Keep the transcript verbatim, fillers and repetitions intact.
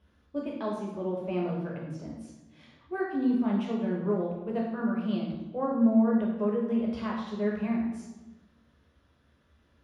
Look at Elsie's Little Family, for instance. Where can you find children ruled with a firmer hand or more devotedly attached to their parents?